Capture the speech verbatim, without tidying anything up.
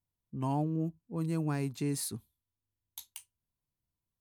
n'ọnwụ Onyenwe anyị Jesu.